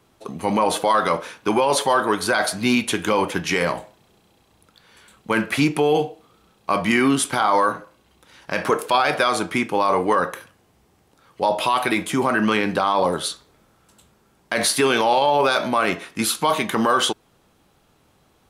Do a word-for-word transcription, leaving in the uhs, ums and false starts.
from Wells Fargo. The Wells Fargo execs need to go to jail. When people abuse power and put five thousand people out of work while pocketing two hundred million dollars and stealing all that money, these fucking commercials